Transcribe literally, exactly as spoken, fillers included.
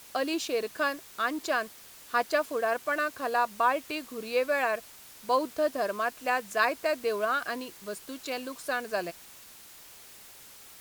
अली शेरखान आंचान हाच्या फुडारपणा खाला बाल्टी घुरये वेळार बौध्द धर्मांतल्या जायत्या देवळां आनी वस्तूंचें लुकसाण जालें.